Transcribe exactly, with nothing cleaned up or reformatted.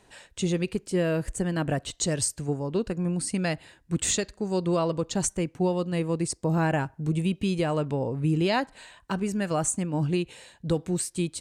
Čiže my keď chceme nabrať čerstvú vodu, tak my musíme buď všetku vodu alebo časť tej pôvodnej vody z pohára buď vypiť alebo vyliať, aby sme vlastne mohli dopustiť